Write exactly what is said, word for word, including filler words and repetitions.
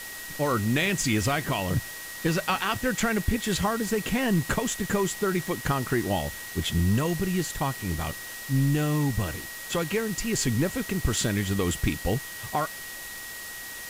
or Nancy as I call her, is out there trying to pitch as hard as they can, coast-to-coast thirty-foot concrete wall, which nobody is talking about. Nobody. So I guarantee a significant percentage of those people are